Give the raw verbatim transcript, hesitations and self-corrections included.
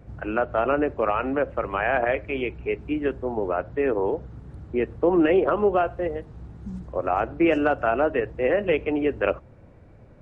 अल्लाह ताला ने कुरान में फरमाया है कि ये खेती जो तुम उगाते हो ये तुम नहीं हम उगाते हैं। औलाद भी अल्लाह ताला देते हैं, लेकिन ये दरख्त